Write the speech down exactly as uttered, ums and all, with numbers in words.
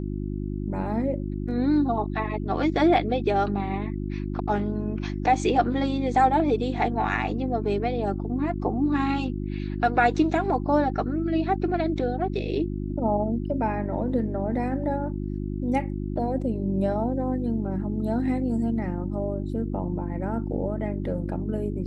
Đấy. Ừ, Hồ Khà nổi tới tận bây giờ mà. Còn ca sĩ Hẩm Ly thì sau đó thì đi hải ngoại nhưng mà về bây giờ cũng hát cũng hay. Ờ, bài Chim Trắng Mồ Côi là Cẩm Ly hát cho Minh Anh Trường đó chị. Đúng rồi, cái bài nổi đình nổi đám đó, nhắc tới thì nhớ đó nhưng mà không nhớ hát như thế nào thôi, chứ còn bài đó của Đan Trường Cẩm Ly thì